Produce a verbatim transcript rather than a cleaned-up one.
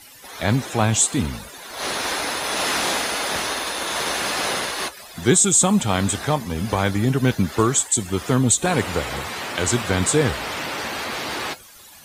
and flash steam. This is sometimes accompanied by the intermittent bursts of the thermostatic valve as it vents air.